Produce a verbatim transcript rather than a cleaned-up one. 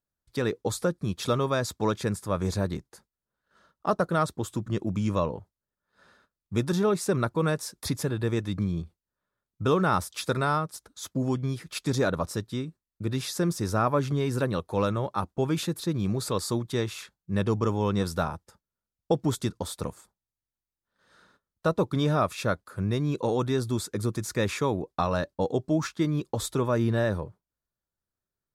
chtěli ostatní členové společenstva vyřadit. A tak nás postupně ubývalo. Vydržel jsem nakonec třicet devět dní. Bylo nás čtrnáct z původních dvaceti čtyři, když jsem si závažněji zranil koleno a po vyšetření musel soutěž nedobrovolně vzdát. Opustit ostrov. Tato kniha však není o odjezdu z exotické show, ale o opouštění ostrova jiného.